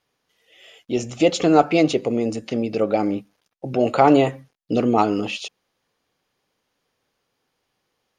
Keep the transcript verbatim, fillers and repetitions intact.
Jest wieczne napięcie pomiędzy tymi drogami, obłąkanie, normalność.